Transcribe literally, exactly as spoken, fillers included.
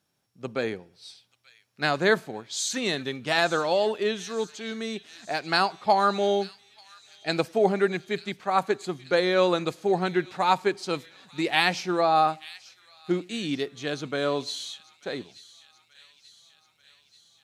the Baals. Now therefore, send and gather all Israel to me at Mount Carmel, and the four hundred fifty prophets of Baal and the four hundred prophets of the Asherah who eat at Jezebel's table.